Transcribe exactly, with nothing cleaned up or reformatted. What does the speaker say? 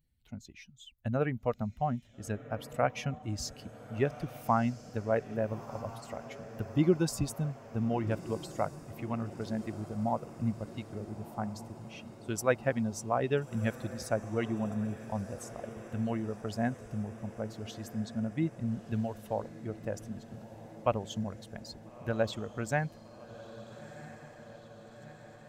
transitions. Another important point is that abstraction is key. You have to find the right level of abstraction. The bigger the system, the more you have to abstract if you want to represent it with a model, and in particular with a fine state machine. So it's like having a slider, and you have to decide where you want to move on that slider. The more you represent, the more complex your system is going to be, and the more thorough your testing is going to be, but also more expensive. The less you represent,